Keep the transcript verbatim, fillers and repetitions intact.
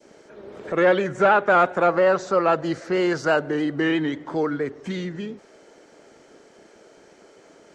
realizzata attraverso la difesa dei beni collettivi,